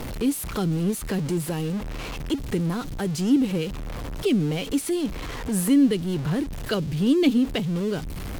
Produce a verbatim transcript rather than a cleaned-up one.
اس قمیص کا ڈیزائن اتنا عجیب ہے کہ میں اسے زندگی بھر کبھی نہیں پہنوں گا۔